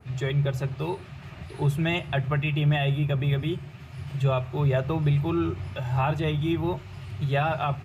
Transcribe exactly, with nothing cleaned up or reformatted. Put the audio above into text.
Join कर सकते हो। उसमें अटपटी टीमें आएगी कभी कभी जो आपको या तो बिल्कुल हार जाएगी वो, या आप